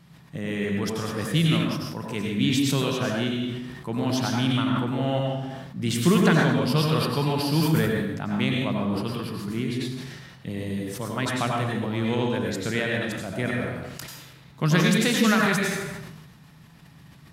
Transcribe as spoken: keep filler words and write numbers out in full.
eh, vuestros vecinos, porque vivís todos allí, cómo os animan, cómo disfrutan con vosotros, cómo sufren también cuando vosotros sufrís. Eh, formáis parte, como digo, de la historia de nuestra tierra. Conseguisteis una gesta